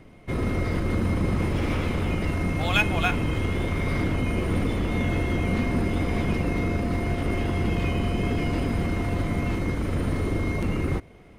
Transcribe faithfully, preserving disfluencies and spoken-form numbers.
โผล่แล้วโผล่แล้ว